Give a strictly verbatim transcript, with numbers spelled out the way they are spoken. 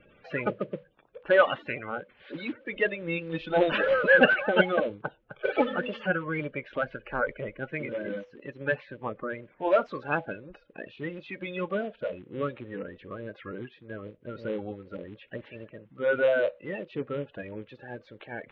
Scene. Tell you what I've seen, right? Are you forgetting the English language? What's going on? I just had a really big slice of carrot cake. I think yeah. it's, it's messed with my brain. Well, that's what's happened, actually. It should be your birthday. We won't give your age away, that's rude. You never, never say a woman's age. eighteen again. But, uh, yeah, it's your birthday, and we've just had some carrot